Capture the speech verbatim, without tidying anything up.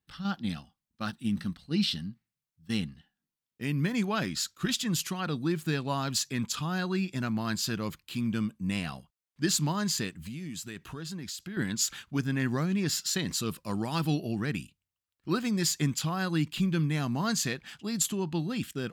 part now, but in completion, then. In many ways, Christians try to live their lives entirely in a mindset of kingdom now. This mindset views their present experience with an erroneous sense of arrival already. Living this entirely kingdom now mindset leads to a belief that